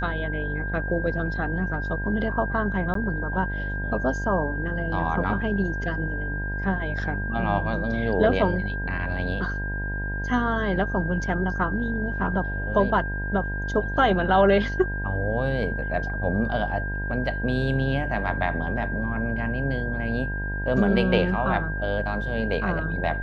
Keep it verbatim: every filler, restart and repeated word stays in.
ไปอะไรอย่างเงี้ยค่ะครูประจำชั้นน่ะค่ะเขาก็ไม่ได้เข้าข้างใครเขาเหมือนแบบว่าเขาก็สอนอะไรสอเงี้ยเขาก็นเนาะให้ดีกันอะไรอย่างเงี้ยใช่ค่ะว่าอืเรามก็ต้องอยู่แล้วของ เรียนกันอีกนานอะไรอย่างงี้ใช่แล้วของคุณแชมป์ล่ะคะมีไหมคะแบบปเฮ้ย ระวัติแบบชกต่อยเหมือนเราเลย โอ้ยแต่แต่แบบผมเอออาจมันจะมีมีนะแต่แบบแบบเหมือนแบบงอนกันนิดนึงอะไรอย่างนี้เอออืเหมือนมเด็กๆเขาค่ะแบบเออตอนช่วงเด็กๆอาจจะมีอ่าแบบ